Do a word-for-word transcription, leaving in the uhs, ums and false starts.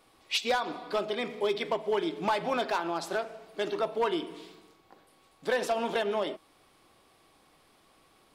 Știam că întâlnim o echipă Poli mai bună ca a noastră, pentru că Poli, vrem sau nu vrem noi,